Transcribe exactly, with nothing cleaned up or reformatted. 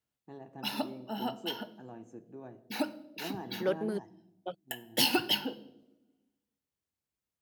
นั่นแหละ ทำกินเองคุ้มสุด อร่อยสุดด้วย แล้วอาหารที่บ้านลดมือ ล่ะ? อืม